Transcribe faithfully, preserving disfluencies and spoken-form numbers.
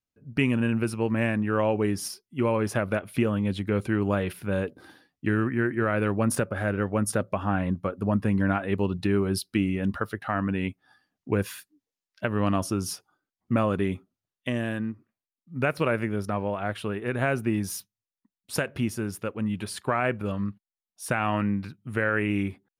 being an invisible man, you're always, you always have that feeling as you go through life that you're, you're, you're either one step ahead or one step behind. But the one thing you're not able to do is be in perfect harmony with everyone else's melody. And that's what I think this novel actually, it has these set pieces that when you describe them sound very